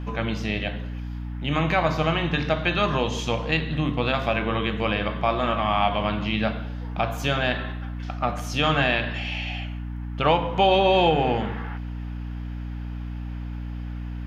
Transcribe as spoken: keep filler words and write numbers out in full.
Porca miseria. Gli mancava solamente il tappeto rosso e lui poteva fare quello che voleva. Palla a Babangida. Azione. Azione. Troppo.